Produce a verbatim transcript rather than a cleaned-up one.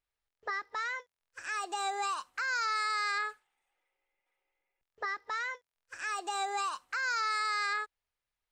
Papa, ada W A. Papa, ada W A.